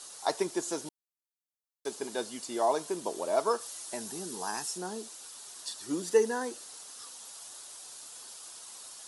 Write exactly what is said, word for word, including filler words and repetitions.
I think this says more than it does U T Arlington, but whatever. And then last night, Tuesday night,